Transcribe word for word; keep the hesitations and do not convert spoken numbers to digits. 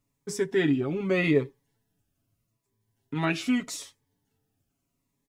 Você teria um meia mais fixo,